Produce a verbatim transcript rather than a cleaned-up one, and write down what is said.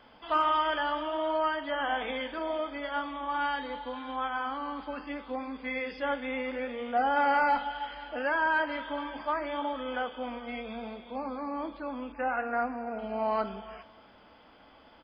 قال وجاهدوا بأموالكم وأنفسكم في سبيل الله ذلكم خير لكم إن كنتم تعلمون